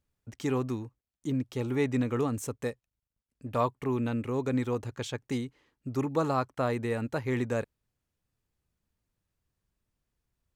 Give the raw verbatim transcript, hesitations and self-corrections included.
ಬದ್ಕಿರೋದು ಇನ್ ಕೆಲ್ವೇ ದಿನಗಳು ಅನ್ಸತ್ತೆ. ಡಾಕ್ಟ್ರು ನನ್ ರೋಗನಿರೋಧಕ ಶಕ್ತಿ ದುರ್ಬಲ ಆಗ್ತಾ ಇದೆ ಅಂತ ಹೇಳಿದಾರೆ.